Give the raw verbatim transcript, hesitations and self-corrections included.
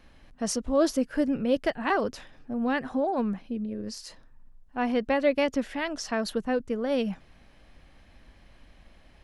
I suppose they couldn't make it out and went home, he mused. I had better get to Frank's house without delay.